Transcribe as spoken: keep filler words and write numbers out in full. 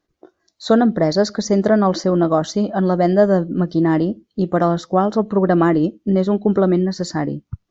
Són empreses que centren el seu negoci en la venda de maquinari i per a les quals el programari n'és un complement necessari.